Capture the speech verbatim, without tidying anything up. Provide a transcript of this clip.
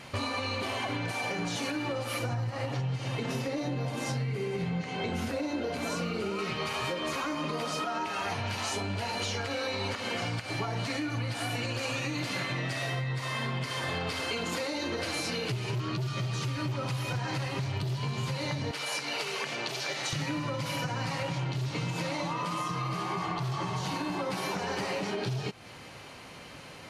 And you will find infinity, infinity. The time goes by so naturally while you receive infinity. And you will find infinity. And you will find infinity. And you will find